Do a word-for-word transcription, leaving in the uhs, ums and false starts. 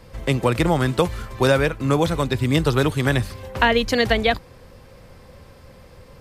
En cualquier momento puede haber nuevos acontecimientos. Belu Jiménez. Ha dicho Netanyahu